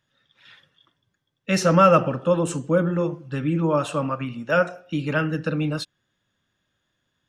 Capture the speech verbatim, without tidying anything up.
Es amada por todo su pueblo debido a su amabilidad y gran determinación.